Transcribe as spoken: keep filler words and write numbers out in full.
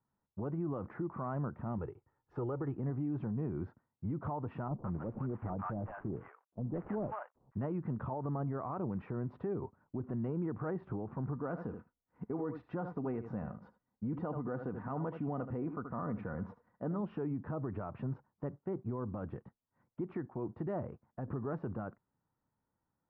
Whether you love true crime or comedy, celebrity interviews or news, you call the shots on What's in Your Podcast too. And guess what? Now you can call them on your auto insurance too with the Name Your Price tool from Progressive. It works just the way it sounds. You tell Progressive how much you want to pay for car insurance, and they'll show you coverage options that fit your budget. Get your quote today at progressive dot com.